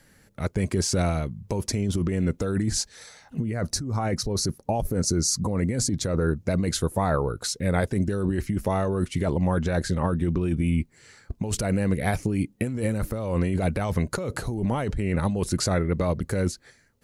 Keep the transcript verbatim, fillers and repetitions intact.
I think it's uh, both teams will be in the thirties. When you have two high explosive offenses going against each other, that makes for fireworks. And I think there will be a few fireworks. You got Lamar Jackson, arguably the most dynamic athlete in the N F L. And then you got Dalvin Cook, who, in my opinion, I'm most excited about because